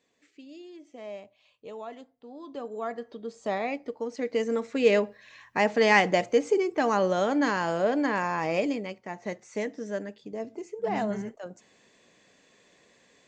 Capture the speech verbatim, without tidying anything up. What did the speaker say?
Fiz, eh, eu olho tudo, eu guardo tudo certo, com certeza não fui eu. Aí eu falei: "Ah, deve ter sido então a Lana, a Ana, a Ellen, né, que tá há setecentos anos aqui, deve ter sido elas Uhum. então".